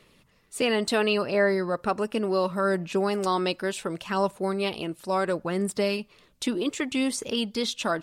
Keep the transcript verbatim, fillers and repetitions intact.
San Antonio area Republican Will Hurd joined lawmakers from California and Florida Wednesday to introduce a discharge